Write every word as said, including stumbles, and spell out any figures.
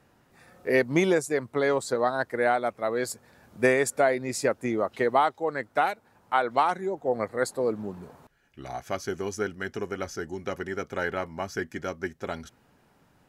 Eh, miles de empleos se van a crear a través de esta iniciativa que va a conectar al barrio con el resto del mundo. La fase dos del metro de la Segunda Avenida traerá más equidad de transporte.